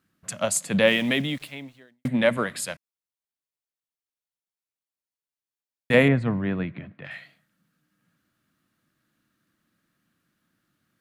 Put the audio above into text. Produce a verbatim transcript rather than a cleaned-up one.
to us today. And maybe you came here and you've never accepted. Today is a really good day.